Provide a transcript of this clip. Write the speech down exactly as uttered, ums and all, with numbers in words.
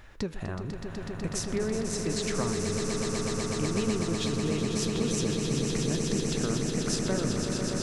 Hound. Experience is trying, a meaning which is made explicit in the connected term experiment.